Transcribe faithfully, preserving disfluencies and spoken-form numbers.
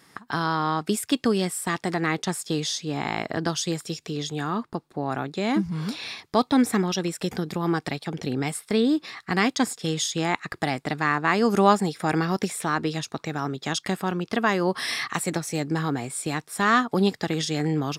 Uh, vyskytuje sa teda najčastejšie do šiestich týždňoch po pôrode. Mm-hmm. Potom sa môže vyskytnúť v druhom a treťom trimestri a najčastejšie, ak pretrvávajú v rôznych formách, od tých slabých až po tie veľmi ťažké formy, trvajú asi do siedmeho mesiaca. U niektorých žien môžu